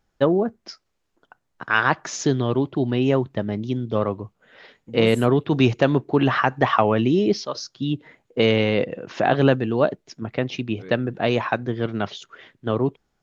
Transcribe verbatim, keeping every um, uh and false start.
دوت عكس ناروتو مية وتمانين درجة. آه، بص، ناروتو بيهتم بكل حد حواليه. ساسكي آه، في أغلب الوقت ما كانش بيهتم بأي حد غير نفسه. ناروتو